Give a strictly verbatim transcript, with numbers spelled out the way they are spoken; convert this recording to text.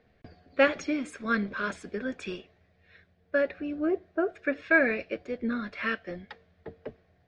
That is one possibility, but we would both prefer it did not happen.